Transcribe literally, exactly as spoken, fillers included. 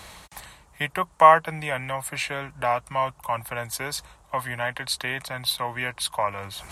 He took part in the unofficial Dartmouth conferences of United States and Soviet scholars.